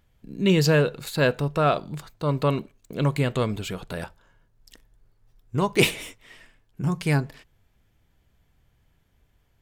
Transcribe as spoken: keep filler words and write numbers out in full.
Niin, se, se tota, ton, ton Nokian toimitusjohtaja. Noki, Nokian...